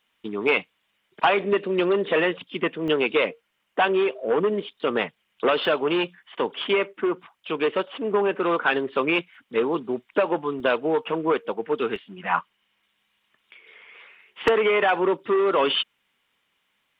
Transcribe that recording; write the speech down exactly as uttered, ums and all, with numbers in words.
인용해 바이든 대통령은 젤렌스키 대통령에게 땅이 어느 시점에 러시아군이 수도 키예프 북쪽에서 침공에 들어올 가능성이 매우 높다고 본다고 경고했다고 보도했습니다. 세르게이 라브로프 러시아